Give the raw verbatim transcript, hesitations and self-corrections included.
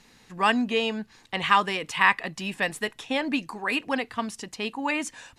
run game and how they attack a defense that can be great when it comes to takeaways,